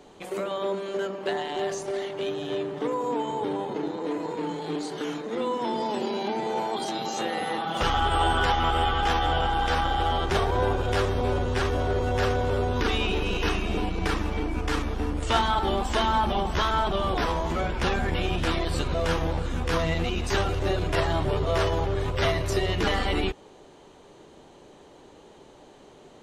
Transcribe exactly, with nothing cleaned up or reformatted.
From the past, he rose, rose and said, follow me, follow, follow, follow. Over thirty years ago, when he took them down below, and tonight he